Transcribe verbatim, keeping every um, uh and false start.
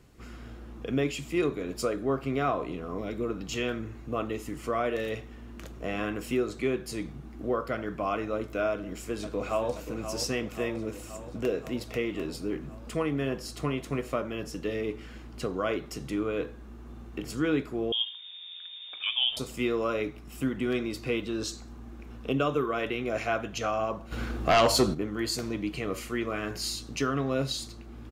it makes you feel good. It's like working out, you know. I go to the gym Monday through Friday, and it feels good to work on your body like that and your physical health. And it's the same thing with the, these pages. They're twenty minutes, twenty, twenty-five minutes a day to write, to do it. It's really cool. I also feel like through doing these pages and other writing, I have a job. I also recently became a freelance journalist.